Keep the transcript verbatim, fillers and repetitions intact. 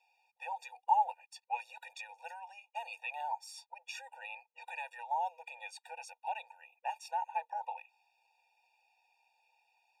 They'll do all of it, while you can do literally anything else. With TruGreen, you can have your lawn looking as good as a putting green. That's not hyperbole.